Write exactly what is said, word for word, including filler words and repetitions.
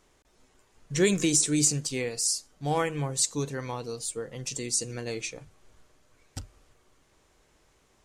During these recent years, more and more scooter models were introduced in Malaysia.